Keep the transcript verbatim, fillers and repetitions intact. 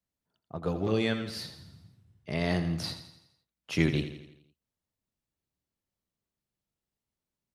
I'll go Williams and Judy.